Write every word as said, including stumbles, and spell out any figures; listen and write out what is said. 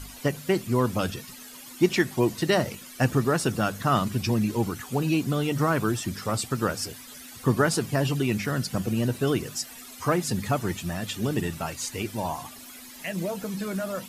that fit your budget. Get your quote today at Progressive dot com to join the over twenty-eight million drivers who trust Progressive. Progressive Casualty Insurance Company and Affiliates. Price and coverage match limited by state law. And welcome to another